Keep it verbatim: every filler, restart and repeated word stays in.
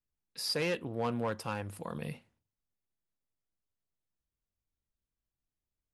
Say it one more time for me.